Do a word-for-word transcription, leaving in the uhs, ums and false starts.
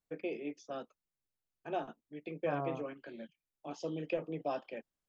करके एक साथ, है ना, मीटिंग पे आके हाँ ज्वाइन कर लेते हैं और सब मिलके अपनी बात कहते हैं।